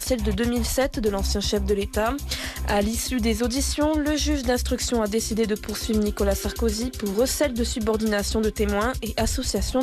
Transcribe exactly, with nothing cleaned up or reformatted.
celle de deux mille sept de l'ancien chef de l'État. À l'issue des auditions, le juge d'instruction a décidé de poursuivre Nicolas Sarkozy pour recel de subordination de témoins et association